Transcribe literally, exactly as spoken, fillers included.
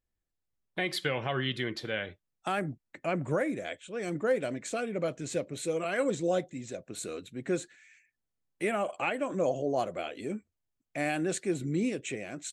Thanks, Bill. How are you doing today? I'm I'm great, actually. I'm great. I'm excited about this episode. I always like these episodes because, you know, I don't know a whole lot about you. And this gives me a chance